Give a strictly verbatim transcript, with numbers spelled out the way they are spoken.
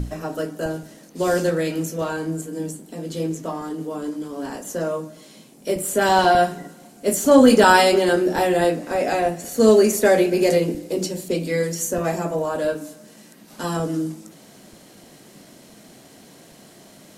I have like the Lord of the Rings ones, and there's I have a James Bond one and all that. So it's uh, it's slowly dying, and I'm I, I, I slowly starting to get in, into figures. So I have a lot of um,